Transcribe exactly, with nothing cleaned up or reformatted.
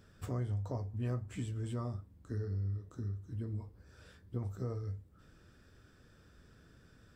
Ils ont encore bien plus besoin que, que, que de moi. Donc, euh,